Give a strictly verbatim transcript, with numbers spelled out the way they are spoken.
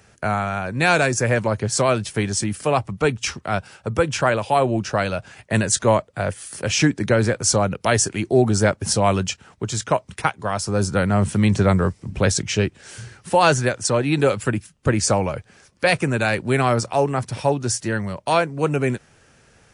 Uh, nowadays they have like a silage feeder, so you fill up a big tr- uh, a big trailer, high wall trailer, and it's got a, f- a chute that goes out the side and it basically augers out the silage, which is cut, cut grass, for those that don't know, fermented under a plastic sheet. Fires it out the side. You can do it pretty pretty solo. Back in the day, when I was old enough to hold the steering wheel, I wouldn't have been